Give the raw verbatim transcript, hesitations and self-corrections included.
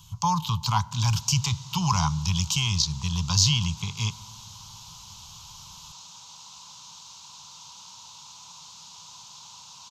rapporto tra l'architettura delle chiese, delle basiliche e